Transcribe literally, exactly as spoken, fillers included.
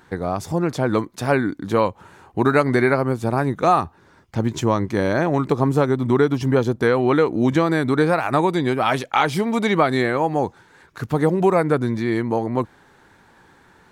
제가 선을 잘 넘, 잘 저 오르락 내리락 하면서 잘 하니까 다비치와 함께 오늘 또 감사하게도 노래도 준비하셨대요. 원래 오전에 노래 잘 안 하거든요. 좀 아쉬, 아쉬운 분들이 많이 해요. 뭐 급하게 홍보를 한다든지 뭐 뭐